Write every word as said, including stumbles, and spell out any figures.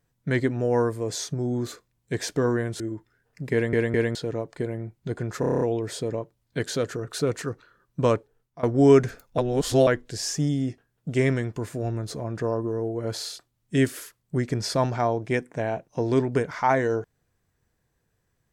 make it more of a smooth experience to getting, getting, getting set up, getting the controller set up, et cetera, et cetera. But I would also like to see gaming performance on Draugr O S if we can somehow get that a little bit higher.